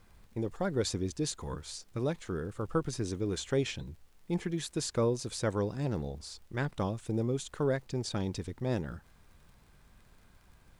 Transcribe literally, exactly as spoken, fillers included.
In the progress of his discourse, the lecturer, for purposes of illustration, introduced the skulls of several animals, mapped off in the most correct and scientific manner.